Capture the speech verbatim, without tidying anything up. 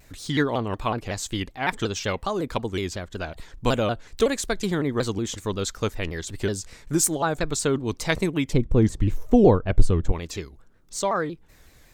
here on our podcast feed after the show, probably a couple days after that. But uh, don't expect to hear any resolution for those cliffhangers, because this live episode will technically take place before episode twenty-two. Sorry.